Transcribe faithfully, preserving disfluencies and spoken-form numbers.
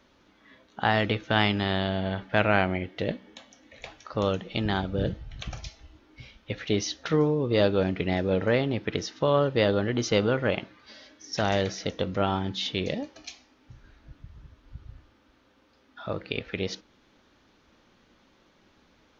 I'll define a parameter called enable. If it is true, we are going to enable rain. If it is false, we are going to disable rain. So I'll set a branch here. Okay, if it is